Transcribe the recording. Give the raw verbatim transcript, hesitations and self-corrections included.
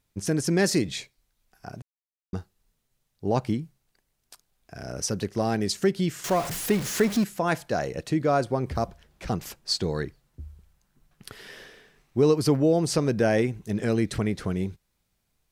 and send us a message. Uh, Lockie. Uh, the subject line is Freaky Fri- Freaky Fife Day, a two guys, one cup cumph story. Well, it was a warm summer day in early twenty twenty.